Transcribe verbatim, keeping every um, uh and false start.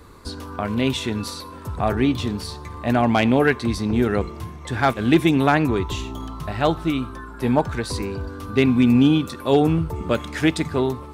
our nations, our regions, and our minorities in Europe to have a living language, a healthy democracy, then we need own but critical